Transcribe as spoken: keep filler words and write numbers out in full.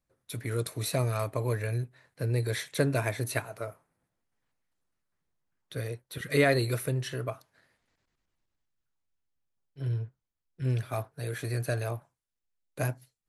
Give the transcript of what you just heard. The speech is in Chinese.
就比如说图像啊，包括人的那个是真的还是假的，对，就是 A I 的一个分支吧。嗯嗯，好，那有时间再聊，拜。